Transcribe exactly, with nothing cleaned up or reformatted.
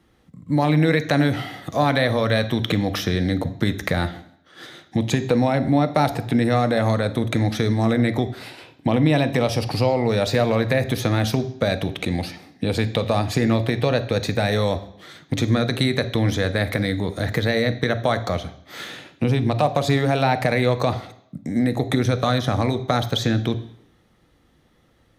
mä olin yrittänyt A D H D-tutkimuksiin niin kuin pitkään, mutta sitten mua ei, mua ei päästetty niihin A D H D-tutkimuksiin. Mä olin, niin kuin, mä olin mielentilassa joskus ollut ja siellä oli tehty sellainen suppea tutkimus. Ja sitten tota, siinä oltiin todettu, että sitä ei ole. Mutta sitten mä jotenkin itse tunsin, että ehkä, niinku, ehkä se ei pidä paikkaansa. No sitten mä tapasin yhden lääkärin, joka niinku kysyi, että ai sä haluat päästä sinne tut-